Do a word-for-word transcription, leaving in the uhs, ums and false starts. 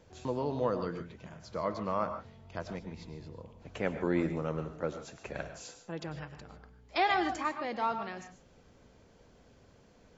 I'm a little more allergic to cats. Dogs I'm not. Cats make me sneeze a little. I can't breathe when I'm in the presence of cats. But I don't have a dog. And I was attacked by a dog when I was